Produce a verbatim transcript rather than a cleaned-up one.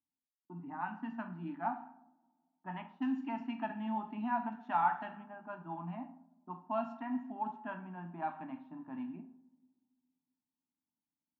तो ध्यान से समझिएगा, कनेक्शंस कैसे करने होते हैं। अगर चार टर्मिनल का जोन है तो फर्स्ट एंड फोर्थ टर्मिनल पे आप कनेक्शन करेंगे।